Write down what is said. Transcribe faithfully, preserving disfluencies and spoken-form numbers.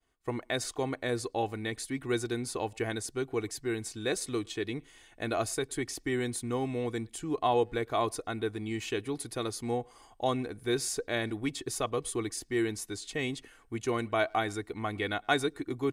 From Eskom, as of next week, residents of Johannesburg will experience less load shedding and are set to experience no more than two-hour blackouts under the new schedule. To tell us more on this and which suburbs will experience this change, we're joined by Isaac Mangena. Isaac, good